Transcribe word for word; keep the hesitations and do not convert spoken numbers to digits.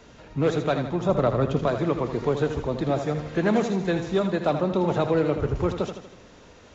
No es el plan Impulsa, pero aprovecho para decirlo porque puede ser su continuación. Tenemos intención de, tan pronto como se aprueben los presupuestos,